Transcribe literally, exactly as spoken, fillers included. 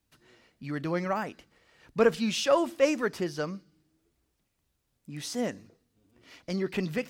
you are doing right. But if you show favoritism, you sin. And you're convicted